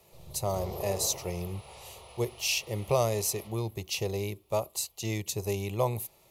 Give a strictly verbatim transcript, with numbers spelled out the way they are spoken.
time airstream, which implies it will be chilly, but due to the long